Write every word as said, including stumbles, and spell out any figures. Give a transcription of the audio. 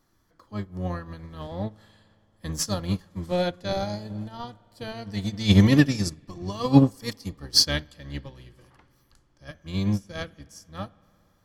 quite warm and all, and sunny, but uh, not, uh, the, the humidity is below fifty percent, can you believe it? That means that it's not